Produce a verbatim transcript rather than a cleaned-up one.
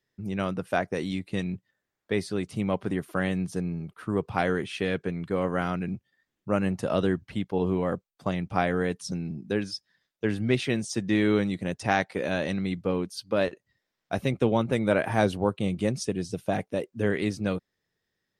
You know, the fact that you can basically team up with your friends and crew a pirate ship and go around and run into other people who are playing pirates, and there's there's missions to do, and you can attack uh, enemy boats. But I think the one thing that it has working against it is the fact that there is no